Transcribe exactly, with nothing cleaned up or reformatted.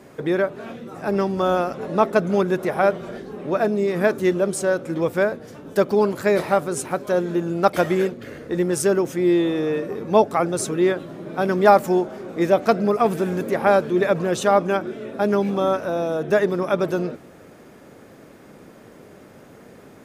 كبيرة أنهم ما قدموا للاتحاد، وأن هذه اللمسة الوفاء تكون خير حافز حتى للنقبين اللي مازالوا في موقع المسؤولية، أنهم يعرفوا إذا قدموا الأفضل للاتحاد ولأبناء شعبنا أنهم دائما وأبدا